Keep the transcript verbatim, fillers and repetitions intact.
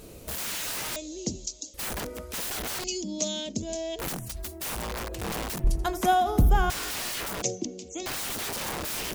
I'm so far.